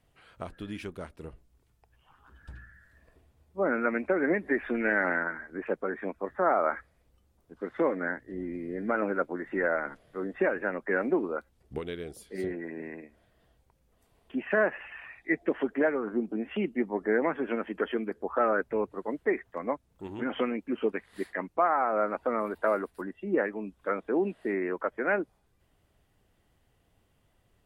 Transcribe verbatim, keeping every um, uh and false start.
Astudillo Castro? Bueno, lamentablemente es una desaparición forzada de personas y en manos de la policía provincial, ya no quedan dudas. Bonaerense. Eh, sí. Quizás esto fue claro desde un principio, porque además es una situación despojada de todo otro contexto, ¿no? Uh-huh. Una zona incluso des- descampada, una zona donde estaban los policías, algún transeúnte ocasional.